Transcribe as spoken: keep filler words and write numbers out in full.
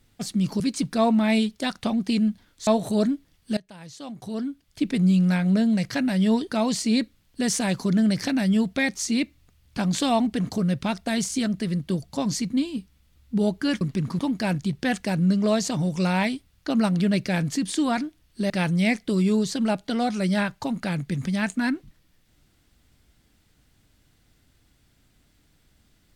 มีโควิดสิบเก้า ใหม่จากท้องถิ่นสองคนและตายสองคนที่เป็นหญิงนางหนึ่งในขั้นอายุเก้าสิบและชายคนหนึ่งในขั้นอายุแปดสิบทั้งสองเป็นคนในภาคใต้เฉียงตะวันตกของซิดนีย์บ่เกิดเป็นผู้ต้องการติดแปดกันหนึ่งร้อยยี่สิบหกรายกำลังอยู่ในการสืบสวนและการแยกตัวอยู่สำหรับตลอดระยะของการเป็นพยาธินั้น